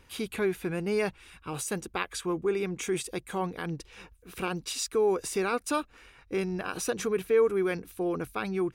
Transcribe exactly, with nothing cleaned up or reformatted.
Kiko Femenia. Our centre-backs were William Troost-Ekong and Francisco Ciralta. In central midfield, we went for Nathaniel